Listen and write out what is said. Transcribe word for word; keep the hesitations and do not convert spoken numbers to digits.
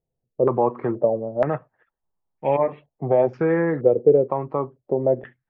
चलो बहुत खेलता हूँ मैं, है ना। और वैसे घर पे रहता हूँ तब तो मैं